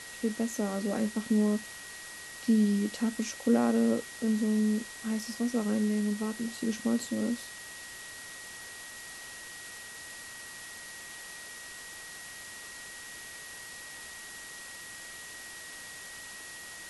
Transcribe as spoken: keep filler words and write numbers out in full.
viel besser. Also, einfach nur die Tafel Schokolade in so 'n heißes Wasser reinlegen und warten, bis sie geschmolzen ist.